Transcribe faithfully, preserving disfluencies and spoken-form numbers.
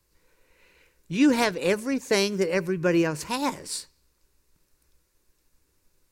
You have everything that everybody else has.